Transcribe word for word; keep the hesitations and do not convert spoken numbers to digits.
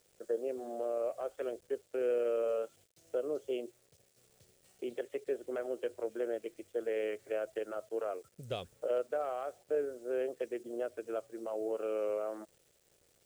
venim astfel încât să nu se intersecteze cu mai multe probleme decât cele create natural. Da. Da, astăzi, încă de dimineață, de la prima oră, am